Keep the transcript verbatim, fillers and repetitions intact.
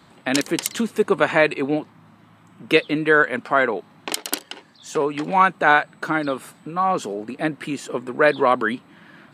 And if it's too thick of a head, it won't get in there and pry it out. So you want that kind of nozzle, the end piece of the red robbery,